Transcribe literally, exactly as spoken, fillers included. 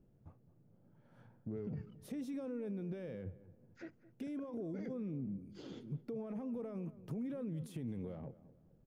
왜 세 시간을 했는데 게임하고 오 분 동안 한 거랑 동일한 위치에 있는 거야.